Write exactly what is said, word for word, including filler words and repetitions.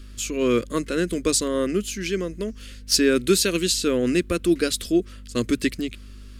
sur euh, internet. On passe à un autre sujet maintenant, c'est euh, deux services en hépato-gastro, c'est un peu technique.